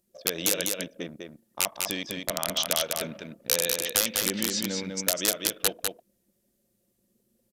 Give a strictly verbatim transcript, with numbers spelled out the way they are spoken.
jetzt mit dem Abzügen veranstalten. Äh, ich denke, wir müssen uns da wirklich